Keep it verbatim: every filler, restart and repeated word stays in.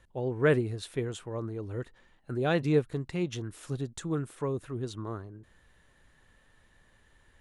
Already his fears were on the alert, and the idea of contagion flitted to and fro through his mind.